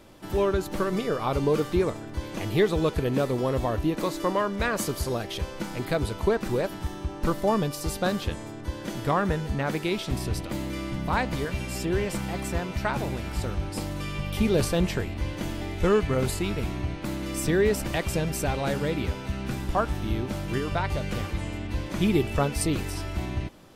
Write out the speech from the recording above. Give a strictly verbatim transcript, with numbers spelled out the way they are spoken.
Florida's premier automotive dealer. And here's a look at another one of our vehicles from our massive selection, and comes equipped with performance suspension, Garmin navigation system, five year Sirius X M Travel Link service, keyless entry, third row seating, Sirius X M satellite radio, Park View rear backup camera, heated front seats,